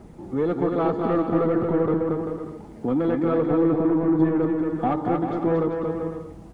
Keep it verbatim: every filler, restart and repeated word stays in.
వేల కోట్ల ఆస్తులను కూడబెట్టుకోవడం, వందల ఎకరాల భూములు కొనుగోలు చేయడం, ఆక్రమించుకోవడం,